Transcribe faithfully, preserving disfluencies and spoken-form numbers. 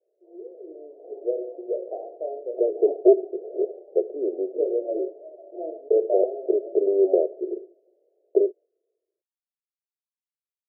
В нашем обществе такие люди — это предприниматели.